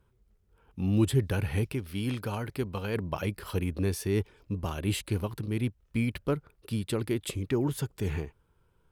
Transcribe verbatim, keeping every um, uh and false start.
مجھے ڈر ہے کہ وہیل گارڈ کے بغیر بائیک خریدنے سے بارش کے وقت میری پیٹھ پر کیچڑ کے چھینٹے اڑ سکتے ہیں۔